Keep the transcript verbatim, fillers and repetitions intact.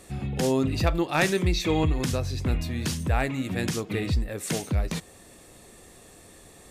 Und ich habe nur eine Mission und das ist natürlich deine Event Location erfolgreich